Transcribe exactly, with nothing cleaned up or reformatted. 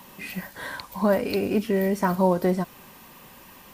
是，我会一直想和我对象